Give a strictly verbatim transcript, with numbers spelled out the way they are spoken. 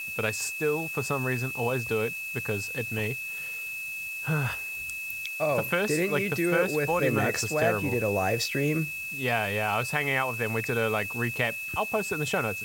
but I still, for some reason, always do it because it's me. Oh, the first, didn't like, you do it with the Next Web? You did a live stream? Yeah, yeah. I was hanging out with them. We did a like recap. I'll post it in the show notes.